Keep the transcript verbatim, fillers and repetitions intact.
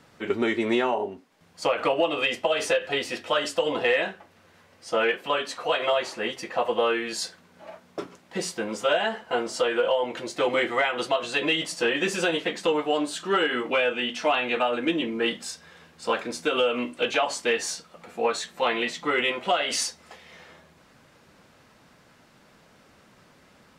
of moving the arm. So I've got one of these bicep pieces placed on here, so it floats quite nicely to cover those pistons there, and so the arm can still move around as much as it needs to. This is only fixed on with one screw where the triangle of aluminium meets, so I can still um, adjust this before I finally screw it in place.